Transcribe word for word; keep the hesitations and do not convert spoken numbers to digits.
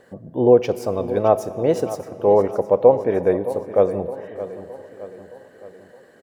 лочатся на двенадцать месяцев и только потом передаются в казну.